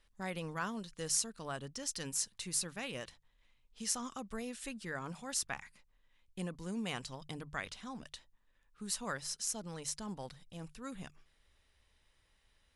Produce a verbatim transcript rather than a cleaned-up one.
Riding round this circle at a distance to survey it, he saw a brave figure on horseback, in a blue mantle and a bright helmet, whose horse suddenly stumbled and threw him.